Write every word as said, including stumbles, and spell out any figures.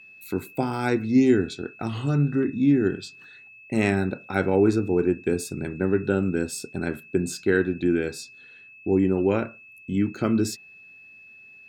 for five years or a hundred years. And I've always avoided this and I've never done this and I've been scared to do this. Well, you know what? You come to see